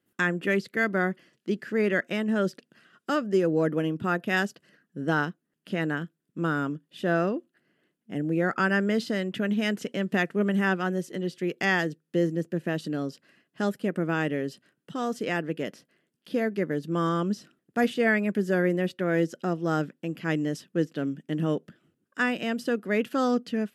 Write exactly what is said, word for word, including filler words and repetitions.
I'm Joyce Gerber, the creator and host of the award-winning podcast, The Canna Mom Show. And we are on a mission to enhance the impact women have on this industry as business professionals, healthcare providers, policy advocates, caregivers, moms, by sharing and preserving their stories of love and kindness, wisdom, and hope. I am so grateful to have